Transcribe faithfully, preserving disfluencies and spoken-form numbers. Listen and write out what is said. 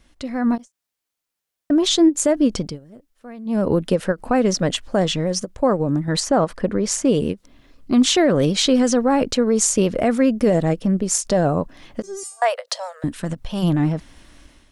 to her myself. I commissioned Zebby to do it, for I knew it would give her quite as much pleasure as the poor woman herself could receive, and surely she has a right to receive every good I can bestow as a slight atonement for the pain I have